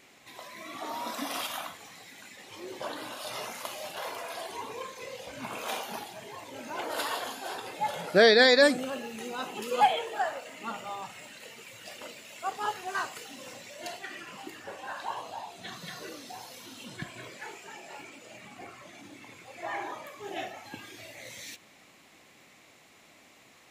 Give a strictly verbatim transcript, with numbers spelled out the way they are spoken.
Đây đây đây.